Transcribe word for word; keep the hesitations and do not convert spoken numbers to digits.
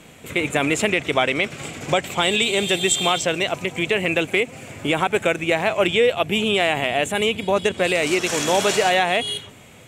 इसके examination date के बारे में, but finally M Jagdish Kumar sir ने अपने ट्विटर हैंडल पे यहाँ पे कर दिया है और ये अभी ही आया है, ऐसा नहीं है कि बहुत देर पहले आया। ये देखो नौ बजे आया है